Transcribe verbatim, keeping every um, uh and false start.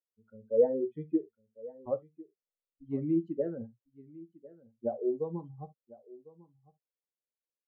Kanka yani çünkü kanka yani çünkü yirmi iki değil mi? yirmi iki değil mi? Ya o zaman hak ya o zaman hak